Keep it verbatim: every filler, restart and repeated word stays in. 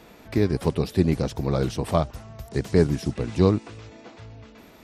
de fotos cínicas como la del sofá de Pedro y Superjol,